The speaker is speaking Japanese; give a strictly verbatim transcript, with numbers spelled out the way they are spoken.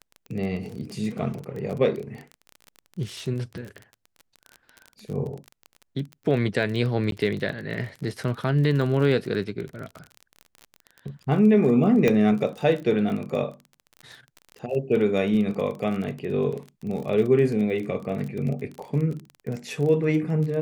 ねえ、いちじかんだからやばいよね。一瞬だったね。そう。一本見たら二本見てみたいなね。で、その関連のおもろいやつが出てくるから。関連もうまいんだよね。なんかタイトルなのか、タイトルがいいのかわかんないけど、もうアルゴリズムがいいかわかんないけど、もう、え、こん、いやちょうどいい感じだ